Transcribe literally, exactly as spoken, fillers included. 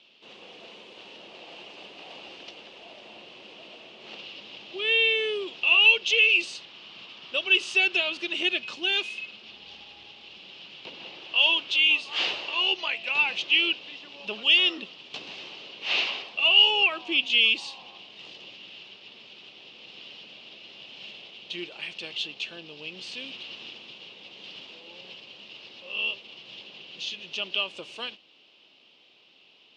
Woo! Oh, jeez! Nobody said that I was gonna hit a cliff. Oh, jeez. Oh, my gosh, dude. The wind. Oh, R P Gs. Dude, I have to actually turn the wingsuit. Oh, I should have jumped off the front.